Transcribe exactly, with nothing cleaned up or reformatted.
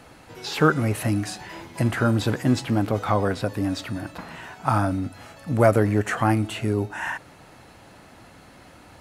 certainly thinks in terms of instrumental colors of the instrument. Um, whether you're trying to